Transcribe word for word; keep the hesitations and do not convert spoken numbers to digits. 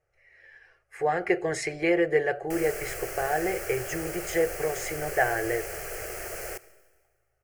Fu anche consigliere della curia episcopale e giudice prosinodale.